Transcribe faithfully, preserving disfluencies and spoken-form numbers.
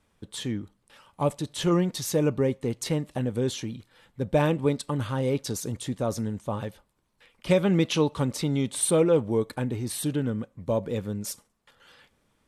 two. After touring to celebrate their tenth anniversary, the band went on hiatus in two thousand five. Kevin Mitchell continued solo work under his pseudonym Bob Evans.